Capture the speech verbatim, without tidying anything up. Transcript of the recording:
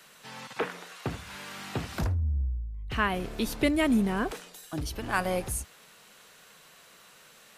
Hi, ich bin Janina. Und ich bin Alex.